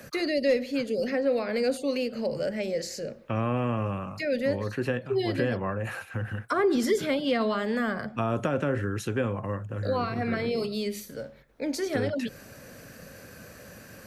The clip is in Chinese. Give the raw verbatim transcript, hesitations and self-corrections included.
对对对 ，P 主他是玩那个竖立口的，他也是。啊，对，我觉得我之前我之前也玩的呀，但是啊，你之前也玩呐？啊，但但是随便玩玩，但是哇，还蛮有意思。你之前那个。